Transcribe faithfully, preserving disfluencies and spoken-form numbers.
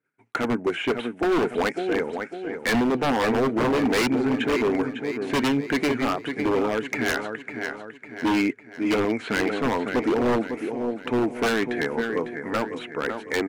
covered with ships full of white sails, and in the barn old women, maidens, and children were sitting picking hops into a large cask. The young sang songs, but the old told fairy tales of mountain sprites and